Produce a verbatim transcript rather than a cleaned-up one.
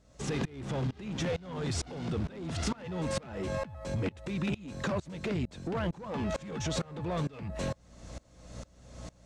C D von D J Noise und dem Dave zweihundertzwei mit B B E, Cosmic Gate, Rank One, Future Sound of London.